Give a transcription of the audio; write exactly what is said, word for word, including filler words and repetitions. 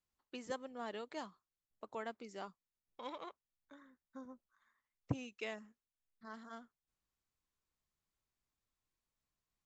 Pizza बनवा रहे हो क्या? पकोड़ा पिज्जा। ठीक है। हाँ हाँ।